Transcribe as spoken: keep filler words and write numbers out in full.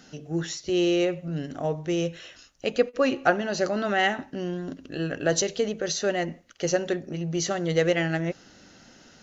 i gusti, mh, hobby, e che poi, almeno secondo me, mh, l- la cerchia di persone che sento il, il bisogno di avere nella mia